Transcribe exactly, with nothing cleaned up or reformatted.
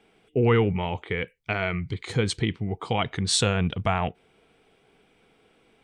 oil market um, because people were quite concerned about